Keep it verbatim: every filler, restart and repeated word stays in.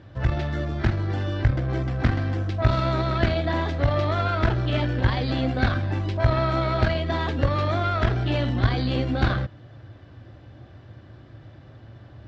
Ой, на горке калина, ой, на горке малина.